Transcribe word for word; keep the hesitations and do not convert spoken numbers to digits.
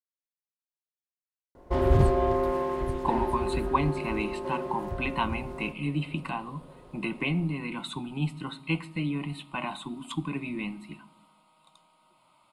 Como consecuencia de estar completamente edificado, depende de los suministros exteriores para su supervivencia.